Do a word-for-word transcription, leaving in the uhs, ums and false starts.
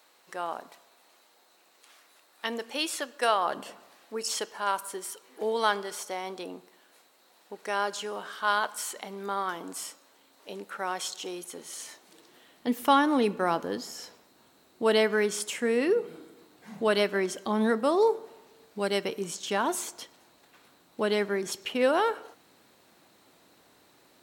God. And the peace of God, which surpasses all understanding, will guard your hearts and minds in Christ Jesus. And finally, brothers, whatever is true, whatever is honourable, whatever is just, whatever is pure,